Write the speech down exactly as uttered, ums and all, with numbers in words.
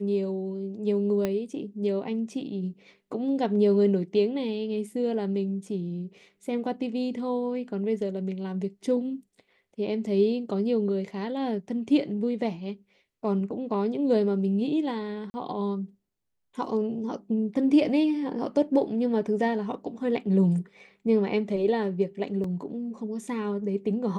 nhiều nhiều người ấy chị, nhiều anh chị cũng gặp nhiều người nổi tiếng này. Ngày xưa là mình chỉ xem qua tivi thôi, còn bây giờ là mình làm việc chung. Thì em thấy có nhiều người khá là thân thiện, vui vẻ. Còn cũng có những người mà mình nghĩ là họ họ họ thân thiện ấy, họ họ tốt bụng nhưng mà thực ra là họ cũng hơi lạnh lùng. Nhưng mà em thấy là việc lạnh lùng cũng không có sao, đấy tính của họ